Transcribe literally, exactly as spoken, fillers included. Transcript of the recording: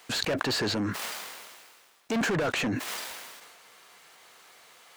skepticism. Introduction.